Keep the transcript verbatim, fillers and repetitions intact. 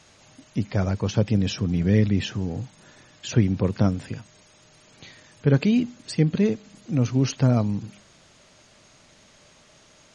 y cada cosa tiene su nivel y su, su importancia. Pero aquí siempre nos gusta